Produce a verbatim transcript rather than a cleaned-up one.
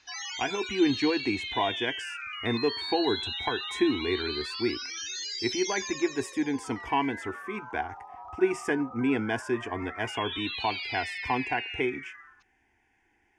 I hope you enjoyed these projects and look forward to part two later this week. If you'd like to give the students some comments or feedback, please send me a message on the S R B podcast contact page.